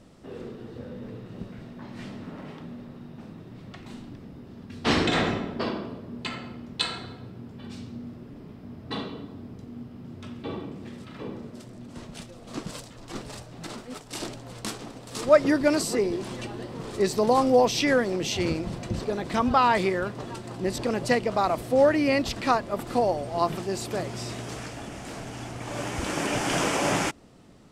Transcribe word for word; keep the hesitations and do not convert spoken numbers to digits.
What you're going to see is the longwall shearing machine. It's going to come by here, and it's going to take about a forty inch cut of coal off of this face.